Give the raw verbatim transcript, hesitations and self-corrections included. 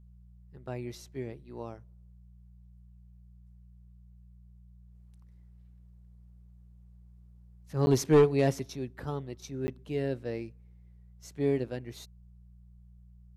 And by your Spirit, you are. So, Holy Spirit, we ask that you would come, that you would give a spirit of understanding